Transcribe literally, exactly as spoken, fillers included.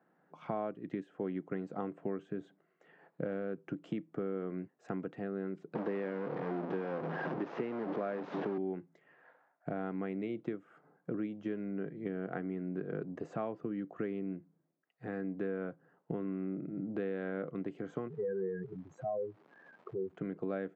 hard it is for Ukraine's armed forces uh, to keep um, some battalions there, and uh, the same applies to uh, my native region, uh, I mean the, the south of Ukraine, and uh, on the on the Kherson area in the south, close to Mykolaiv.